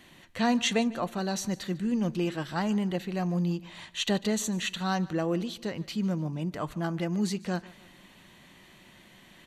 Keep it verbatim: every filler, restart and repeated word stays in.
Kein Schwenk auf verlassene Tribünen und leere Reihen in der Philharmonie, stattdessen strahlend blaue Lichter, intime Momentaufnahmen der Musiker.